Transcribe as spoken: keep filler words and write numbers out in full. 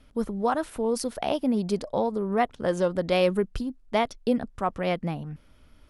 With what a force of agony did all the rattlers of the day repeat that inappropriate name.